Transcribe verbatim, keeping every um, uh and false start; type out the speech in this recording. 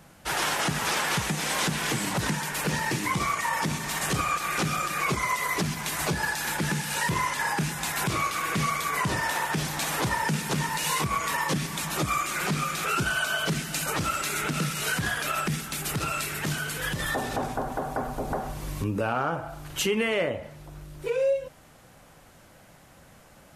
Da? Cine e?